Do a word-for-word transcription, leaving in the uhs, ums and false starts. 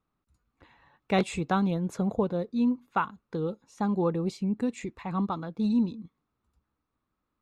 该曲当年曾获得英法德三国流行歌曲排行榜的第一名。